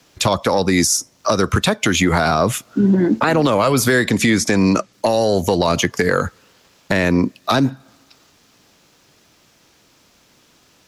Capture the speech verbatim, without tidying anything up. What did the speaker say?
talk to all these other protectors you have. Mm-hmm. I don't know. I was very confused in all the logic there. And I'm